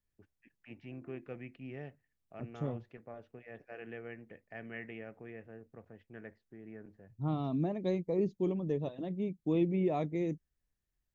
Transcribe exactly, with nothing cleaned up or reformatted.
उसने टीचिंग कोई कभी की है, और ना अच्छा। उसके पास कोई ऐसा रिलेवेंट एमएड या कोई ऐसा प्रोफेशनल एक्सपीरियंस है। हाँ मैंने कई कई स्कूलों में देखा है ना कि कोई भी आके